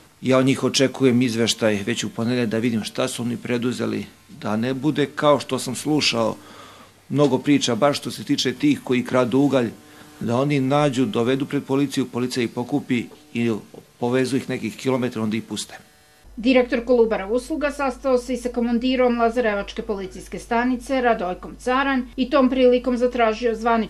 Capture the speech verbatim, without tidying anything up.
Ja od njih očekujem izveštaj već u ponedeljak da vidim šta su oni preduzeli, da ne bude kao što sam slušao mnogo priča, baš što se tiče tih koji kradu ugalj, da oni nađu, dovedu pred policiju, policija ih pokupi i povezu ih nekih kilometra, onda ih puste. Direktor Kolubara usluga sastao se i sa komandirom Lazarevačke policijske stanice Radojkom Caran i tom prilikom zatražio zvaničan